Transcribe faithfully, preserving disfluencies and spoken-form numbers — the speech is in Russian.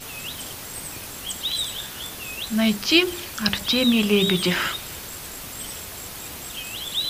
найти Артемий Лебедев.